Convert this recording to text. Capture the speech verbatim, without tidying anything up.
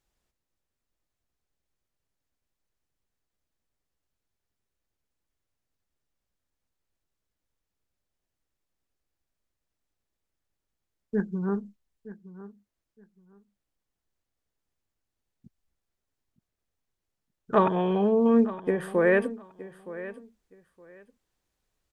Ajá, ajá, ajá. Ay, qué fuerte, qué fuerte, qué fuerte.